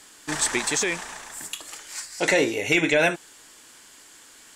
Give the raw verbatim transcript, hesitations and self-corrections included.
Speak to you soon. Okay, here we go then.